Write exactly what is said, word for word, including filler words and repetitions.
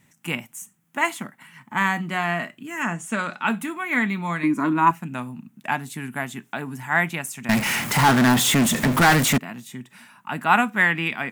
gets better. And uh, yeah, so I do my early mornings. I'm laughing though. Attitude of gratitude. It was hard yesterday to have an attitude, a gratitude attitude. I got up early. I